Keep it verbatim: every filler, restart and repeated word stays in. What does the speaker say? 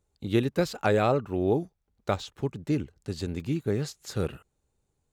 ییٚلہ تس عیال روو، تس پھُٹ دل تہٕ زندگی گٔیس ژھٔر۔